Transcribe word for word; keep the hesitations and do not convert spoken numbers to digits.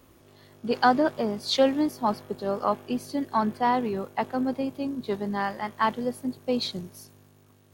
The other is Children's Hospital of Eastern Ontario accommodating juvenile and adolescent patients.